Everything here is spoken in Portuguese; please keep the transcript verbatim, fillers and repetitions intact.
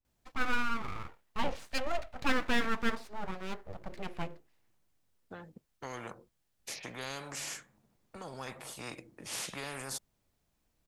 O que ela estava segura, não é? O que eu tinha feito. Olha, chegamos, não é que chegamos a